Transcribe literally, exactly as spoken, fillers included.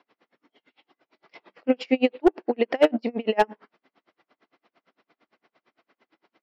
Включи ютуб улетают дембеля.